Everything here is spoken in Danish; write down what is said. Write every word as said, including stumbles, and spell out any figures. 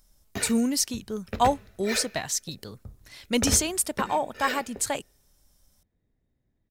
Tuneskibet og Osebergskibet. Men de seneste par år, der har de tre